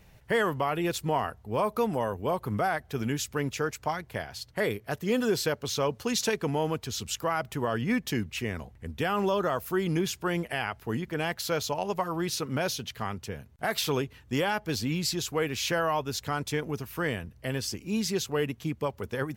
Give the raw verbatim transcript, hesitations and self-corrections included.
Hey everybody, it's Mark. Welcome or welcome back to the New Spring Church Podcast. Hey, at the end of this episode, please take a moment to subscribe to our YouTube channel and download our free New Spring app where you can access all of our recent message content. Actually, the app is the easiest way to share all this content with a friend, and it's the easiest way to keep up with everything